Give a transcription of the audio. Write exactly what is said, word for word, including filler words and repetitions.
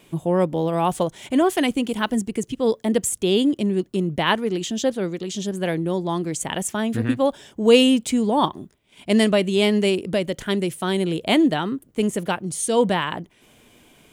horrible or awful. And often I think it happens because people end up staying in in bad relationships or relationships that are no longer satisfying for mm-hmm. people way too long. And then by the end, they by the time they finally end them, things have gotten so bad